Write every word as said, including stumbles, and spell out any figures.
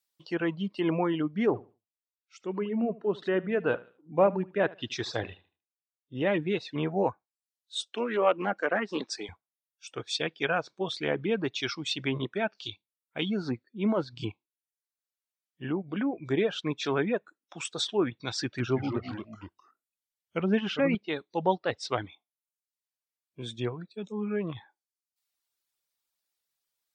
родитель мой любил, чтобы ему после обеда бабы пятки чесали. Я весь в него. Стою, однако, разницей, что всякий раз после обеда чешу себе не пятки, а язык и мозги. Люблю, грешный человек, пустословить на сытый желудок. Разрешаете поболтать с вами? Сделайте одолжение.